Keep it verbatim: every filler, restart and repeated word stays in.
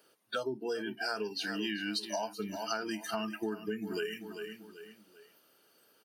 Double-bladed paddles are used, often highly contoured wing blade.